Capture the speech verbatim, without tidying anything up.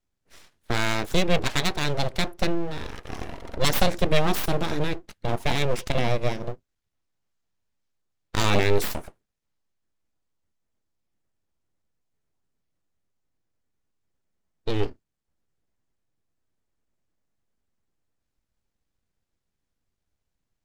ففي بيبقى حاجات عند الكابتن آه، لاسلكي بيوصل بقى هناك لو في اي مشكلة هيجي يعني. اه يعني السفر. مم.